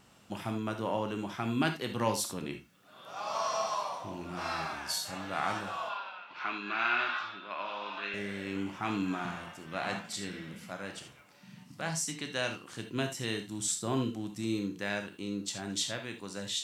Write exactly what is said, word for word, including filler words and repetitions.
محمد و آل محمد ابراز کنیم. صلی علی محمد و آل محمد و عجل فرج. بحثی که در خدمت دوستان بودیم در این چند شب گذشته